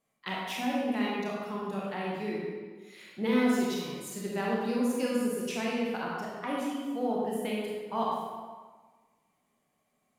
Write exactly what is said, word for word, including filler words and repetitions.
at trading game dot com dot a u. Now's your chance to develop your skills as a trader for up to eighty-four percent off.